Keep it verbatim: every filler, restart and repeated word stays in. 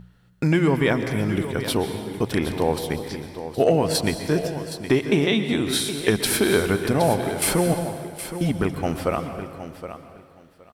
Nu har vi äntligen lyckats få till ett avsnitt. Och avsnittet, det är just ett föredrag från Bibelkonferensen.